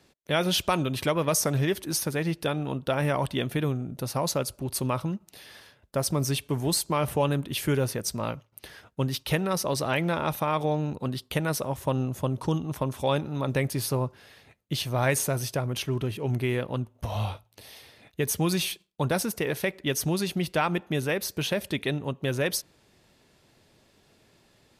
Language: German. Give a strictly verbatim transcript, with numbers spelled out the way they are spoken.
Ja, das ist spannend und ich glaube, was dann hilft, ist tatsächlich dann und daher auch die Empfehlung, das Haushaltsbuch zu machen, dass man sich bewusst mal vornimmt, ich führe das jetzt mal. Und ich kenne das aus eigener Erfahrung und ich kenne das auch von, von Kunden, von Freunden. Man denkt sich so, ich weiß, dass ich damit schludrig umgehe und boah, jetzt muss ich, und das ist der Effekt, jetzt muss ich mich da mit mir selbst beschäftigen und mir selbst